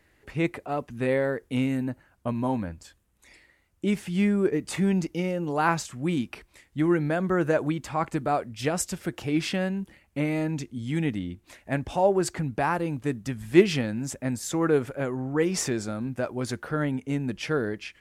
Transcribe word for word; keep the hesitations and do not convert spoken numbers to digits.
pick up there in a moment. If you tuned in last week, you'll remember that we talked about justification and unity. And Paul was combating the divisions and sort of uh, racism that was occurring in the church